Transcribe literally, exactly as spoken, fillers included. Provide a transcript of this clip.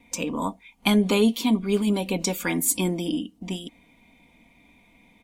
table, and they can really make a difference in the, the